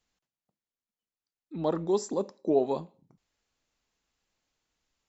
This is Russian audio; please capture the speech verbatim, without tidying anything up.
марго сладкова